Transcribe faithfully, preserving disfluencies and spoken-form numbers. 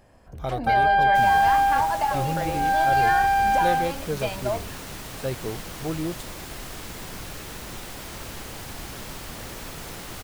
भारतारि फावखुंग्रि दिहुनगिरि आरो प्लेबेक रोजाबगिरि जायखौ बलिउड